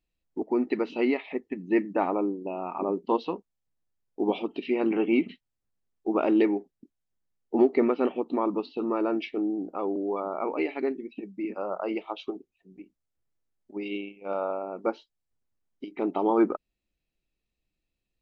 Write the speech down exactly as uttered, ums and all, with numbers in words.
وكنت بسيح حتة زبدة على ال- على الطاسة، وبحط فيها الرغيف وبقلبه. وممكن مثلا احط مع البسطرمة لانشون او او اي حاجة انت بتحبيها، اي حشو انت بتحبيه. وبس كان طعمها بيبقى